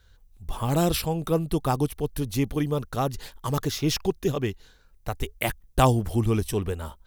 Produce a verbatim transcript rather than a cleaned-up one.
ভাড়ার সংক্রান্ত কাগজপত্রের যে পরিমাণ কাজ আমাকে শেষ করতে হবে, তাতে একটাও ভুল হলে চলবে না।